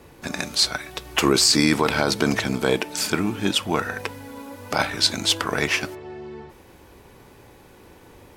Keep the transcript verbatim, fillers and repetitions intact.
and insight to receive what has been conveyed through His Word by His inspiration.